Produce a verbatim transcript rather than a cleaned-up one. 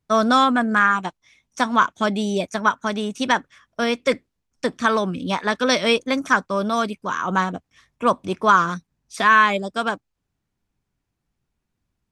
โตโน่มันมาแบบจังหวะพอดีอ่ะจังหวะพอดีที่แบบเอ้ยตึกตึกถล่มอย่างเงี้ยแล้วก็เลยเอ้ยเล่นข่าวโตโน่ดีกว่าเอามาแบบกลบดีกว่าใช่แล้วก็แบบ